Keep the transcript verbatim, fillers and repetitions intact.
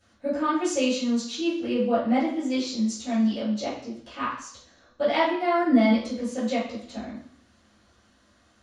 Her conversation was chiefly of what metaphysicians term the objective cast, but every now and then it took a subjective turn.